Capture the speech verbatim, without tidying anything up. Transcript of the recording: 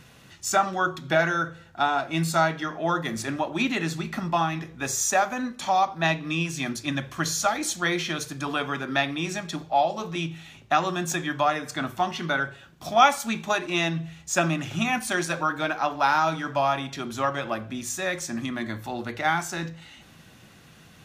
Some worked better uh, inside your organs. And what we did is we combined the seven top magnesiums in the precise ratios to deliver the magnesium to all of the elements of your body that's going to function better. Plus, we put in some enhancers that were going to allow your body to absorb it, like B six and humic and fulvic acid.